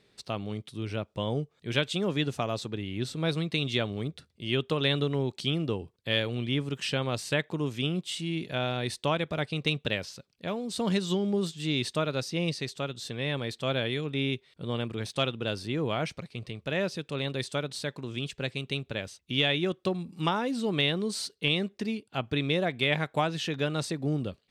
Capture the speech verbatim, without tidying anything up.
Gostar muito do Japão. Eu já tinha ouvido falar sobre isso, mas não entendia muito. E eu tô lendo no Kindle é, um livro que chama Século vinte, a História para Quem Tem Pressa. É um, são resumos de história da ciência, história do cinema, história... Eu li, eu não lembro, a história do Brasil, acho, para quem tem pressa. Eu tô lendo a história do século vinte para quem tem pressa. E aí eu tô mais ou menos entre a Primeira Guerra quase chegando na Segunda.